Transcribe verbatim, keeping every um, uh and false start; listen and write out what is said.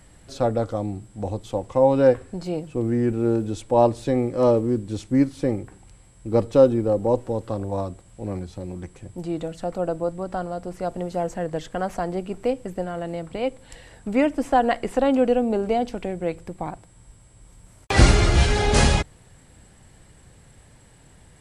ਸਾਡਾ ਕੰਮ ਬਹੁਤ ਸੌਖਾ ਹੋ ਜਾਏ ਜੀ। ਸੋ ਵੀਰ ਜਸਪਾਲ ਸਿੰਘ ਵੀਰ ਜਸਵੀਰ ਸਿੰਘ ਗਰਚਾ ਜੀ ਦਾ ਬਹੁਤ ਬਹੁਤ ਧੰਨਵਾਦ, उन्होंने सानू लिखे जी। डॉक्टर साहब तुहाडा बहुत बहुत धन्यवाद, तुसीं अपने विचार साडे दर्शकों नाल सांझे कीते। इस दे नाल आने ब्रेक व्यूअर्स तुसीं साडे नाल इस तरह जुड़े रहो, मिलदे हैं छोटे ब्रेक तो बाद।